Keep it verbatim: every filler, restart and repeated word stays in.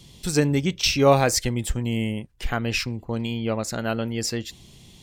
تو زندگی چیا هست که میتونی کمشون کنی، یا مثلا الان یه سری